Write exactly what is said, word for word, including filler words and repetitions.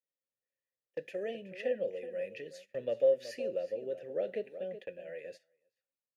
The terrain generally ranges from above sea level with rugged mountain areas.